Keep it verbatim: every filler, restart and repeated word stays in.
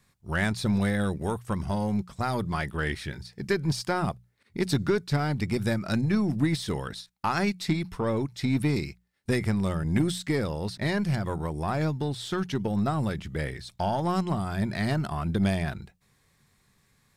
Ransomware, work from home, cloud migrations. It didn't stop. It's a good time to give them a new resource, I T Pro T V. They can learn new skills and have a reliable, searchable knowledge base, all online and on demand.